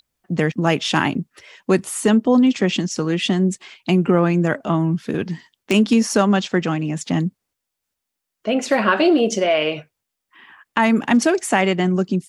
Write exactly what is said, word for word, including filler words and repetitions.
their light shine with simple nutrition solutions and growing their own food. Thank you so much for joining us, Jen. Thanks for having me today. I'm I'm so excited and looking